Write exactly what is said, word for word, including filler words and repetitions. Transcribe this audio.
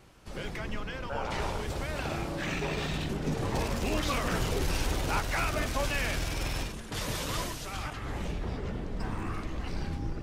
El cañonero volvió. ¡Espera! ¡Boomer! ¡Acaben con él!